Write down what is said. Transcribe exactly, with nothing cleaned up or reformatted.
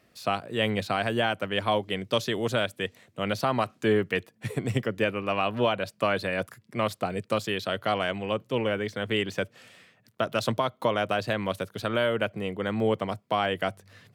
jengi saa ihan jäätäviä haukia, niin tosi useasti ne on ne samat tyypit niin kuin tietyllä tavalla vuodesta toiseen, jotka nostaa niitä tosi isoja kaloja. Mulla on tullut jotenkin sellainen fiilis, että tässä on pakko olla jotain semmoista, että kun sä löydät niin kuin ne muutamat paikat,